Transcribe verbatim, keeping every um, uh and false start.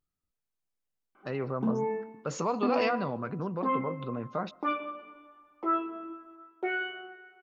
ايوه فاهم قصدي. بس برضه لا يعني هو مجنون برضه برضه، ده ما ينفعش.